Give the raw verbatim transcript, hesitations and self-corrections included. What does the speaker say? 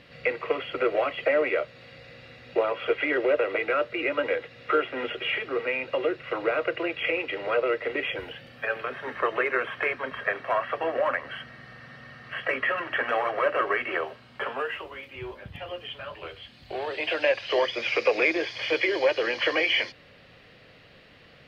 and close to the watch area. While severe weather may not be imminent, persons should remain alert for rapidly changing weather conditions and listen for later statements and possible warnings. Stay tuned to NOAA Weather Radio, commercial radio and television outlets, or internet sources for the latest severe weather information.